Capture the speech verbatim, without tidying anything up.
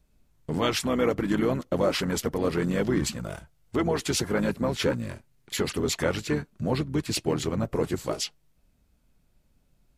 Ваш номер определен, ваше местоположение выяснено. Вы можете сохранять молчание. Все, что вы скажете, может быть использовано против вас.